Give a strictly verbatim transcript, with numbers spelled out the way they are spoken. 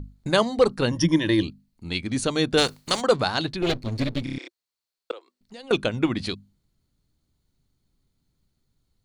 Number ക്രഞ്ചിങ്ങിനിടയിൽ നികുതി സമയത്ത് നമ്മുടെ വാലറ്റുകളെ പുഞ്ചിരിപ്പിക്കുക ഞങ്ങൾ കണ്ടുപിടിച്ചു.